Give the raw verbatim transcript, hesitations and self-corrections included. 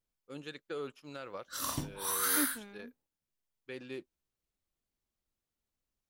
öncelikle ölçümler var. Ee, Hı işte hı. belli